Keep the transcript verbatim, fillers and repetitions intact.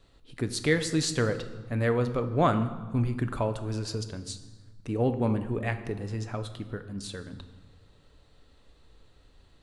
He could scarcely stir it, and there was but one whom he could call to his assistance, the old woman who acted as his housekeeper and servant.